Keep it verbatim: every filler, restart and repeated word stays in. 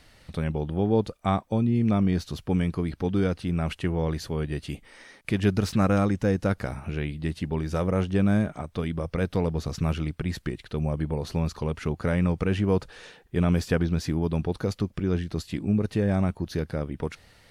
To nebol dôvod a oni im namiesto spomienkových podujatí navštevovali svoje deti. Keďže drsná realita je taká, že ich deti boli zavraždené a to iba preto, lebo sa snažili prispieť k tomu, aby bolo Slovensko lepšou krajinou pre život, je na mieste, aby sme si úvodom podcastu k príležitosti úmrtia Jána Kuciaka vypočuli.